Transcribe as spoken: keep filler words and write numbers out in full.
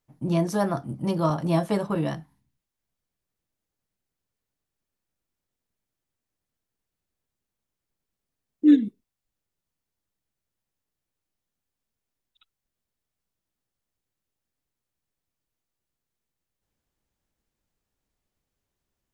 年钻的那个年费的会员。嗯，